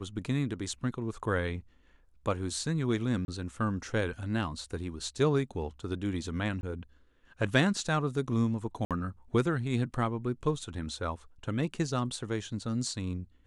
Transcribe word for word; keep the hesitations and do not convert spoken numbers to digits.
was beginning to be sprinkled with gray, but whose sinewy limbs and firm tread announced that he was still equal to the duties of manhood, advanced out of the gloom of a corner, whither he had probably posted himself to make his observations unseen